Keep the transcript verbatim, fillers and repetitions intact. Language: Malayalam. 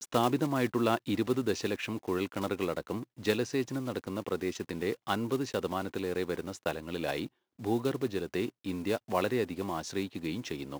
സ്ഥാപിതമായിട്ടുള്ള ഇരുപത് ദശലക്ഷം കുഴൽക്കിണറുകളടക്കം ജലസേചനം നടക്കുന്ന പ്രദേശത്തിന്റെ അമ്പത് ശതമാനത്തിലേറെ വരുന്ന സ്ഥലങ്ങളിലായി ഭൂഗർഭജലത്തെ ഇന്ത്യ വളരെയധികം ആശ്രയിക്കുകയും ചെയ്യുന്നു.